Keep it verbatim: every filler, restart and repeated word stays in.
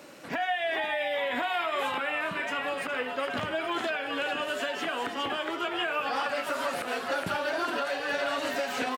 Hey ho! Avec sa bouteille, dans les bouteilles, dans les sessions, sans ma bouteille, avec sa bouteille, dans les bouteilles, dans les sessions.